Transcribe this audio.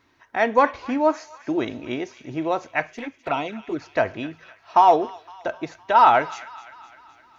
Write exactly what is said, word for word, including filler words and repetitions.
And what he was doing is he was actually trying to study how the starch